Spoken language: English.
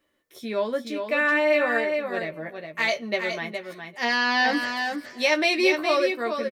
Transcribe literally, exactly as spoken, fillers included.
Geology, Geology guy, guy or, or whatever. Whatever. I, never I, mind. Never mind. Um, um, yeah, maybe yeah, you call maybe it broken,